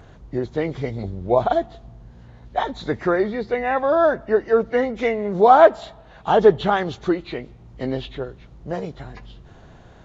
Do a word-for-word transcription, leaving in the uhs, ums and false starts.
You're thinking, what? That's the craziest thing I ever heard. You're, you're thinking, what? I've had times preaching in this church, many times.